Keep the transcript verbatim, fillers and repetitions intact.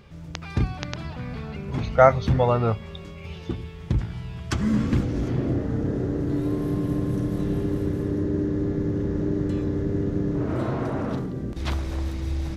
Os carros simulando.